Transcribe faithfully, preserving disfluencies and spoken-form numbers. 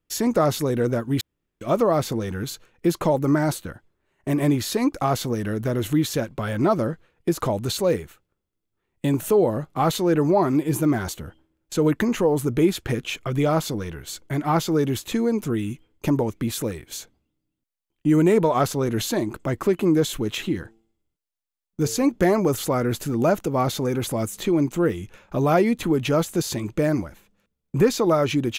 synced oscillator that resets other oscillators is called the master, and any synced oscillator that is reset by another is called the slave. In Thor, oscillator one is the master, so it controls the base pitch of the oscillators, and oscillators two and three can both be slaves. You enable oscillator sync by clicking this switch here. The sync bandwidth sliders to the left of oscillator slots two and three allow you to adjust the sync bandwidth. This allows you to